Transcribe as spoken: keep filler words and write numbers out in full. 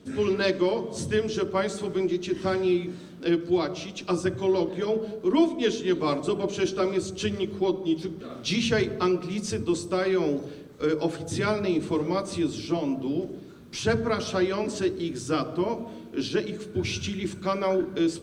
wspólnego z tym, że państwo będziecie taniej płacić, a z ekologią również nie bardzo, bo przecież tam jest czynnik chłodniczy. Dzisiaj Anglicy dostają oficjalne informacje z rządu przepraszające ich za to, że ich wpuścili w kanał